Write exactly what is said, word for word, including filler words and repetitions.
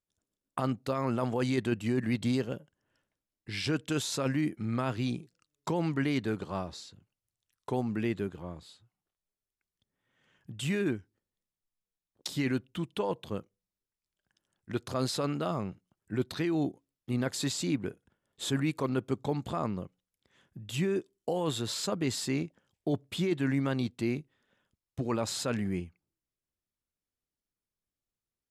entend l'envoyé de Dieu lui dire « Je te salue Marie, comblée de grâce, comblée de grâce. » Dieu, qui est le tout autre, le transcendant, le très-haut, l'inaccessible, celui qu'on ne peut comprendre, Dieu ose s'abaisser aux pieds de l'humanité pour la saluer.